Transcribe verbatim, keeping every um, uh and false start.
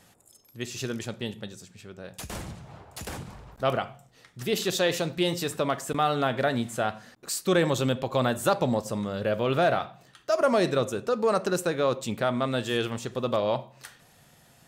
dwieście siedemdziesiąt pięć będzie, coś mi się wydaje. Dobra. dwieście sześćdziesiąt pięć jest to maksymalna granica, z której możemy pokonać za pomocą rewolwera. Dobra, moi drodzy, to było na tyle z tego odcinka. Mam nadzieję, że wam się podobało.